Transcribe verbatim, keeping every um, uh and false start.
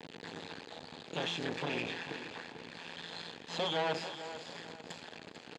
That should be clean. So guys,